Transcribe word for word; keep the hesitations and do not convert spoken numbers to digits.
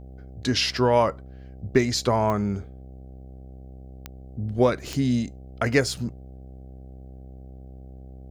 distraught based on what he, I guess,